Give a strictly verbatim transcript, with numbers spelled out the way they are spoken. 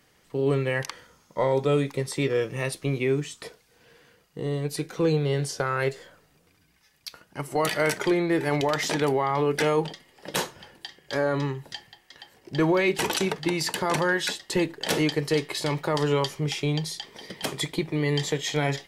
full in there, although you can see that it has been used. And it's a clean inside. I've uh, cleaned it and washed it a while ago. Um, the way to keep these covers, take you can take some covers off machines, and to keep them in such a nice